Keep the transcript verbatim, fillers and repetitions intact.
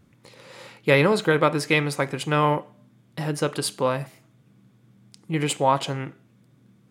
Yeah, you know what's great about this game is like there's no heads-up display. You're just watching